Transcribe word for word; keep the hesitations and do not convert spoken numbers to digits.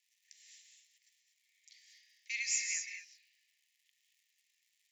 Пересвет.